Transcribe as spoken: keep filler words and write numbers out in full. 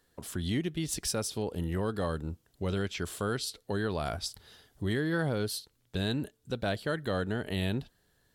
For you to be successful in your garden, whether it's your first or your last. We are your hosts, Ben, the Backyard Gardener, and